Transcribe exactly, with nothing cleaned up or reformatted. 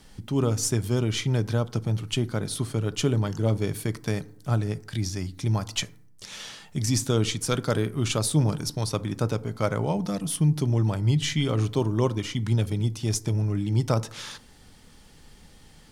Tură severă și nedreaptă pentru cei care suferă cele mai grave efecte ale crizei climatice. Există și țări care își asumă responsabilitatea pe care o au, dar sunt mult mai mici și ajutorul lor, deși binevenit, este unul limitat.